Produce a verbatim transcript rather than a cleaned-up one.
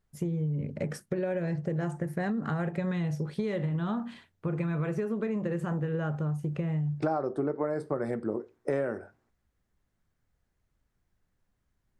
si exploro este Last F M, a ver qué me sugiere, ¿no? Porque me pareció súper interesante el dato, así que Claro, tú le pones, por ejemplo, Air,